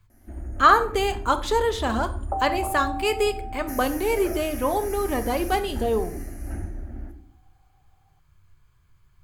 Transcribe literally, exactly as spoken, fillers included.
આમ તે અક્ષરશઃ અને સાંકેતિક એમ બંને રીતે રોમનું હૃદય બની ગયું.